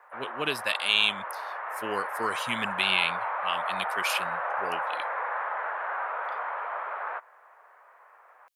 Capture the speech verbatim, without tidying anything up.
what, what is the aim for for a human being um, in the Christian worldview?